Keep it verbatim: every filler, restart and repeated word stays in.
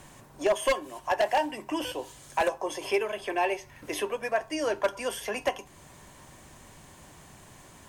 y a Osorno, atacando incluso a los consejeros regionales de su propio partido, del Partido Socialista, que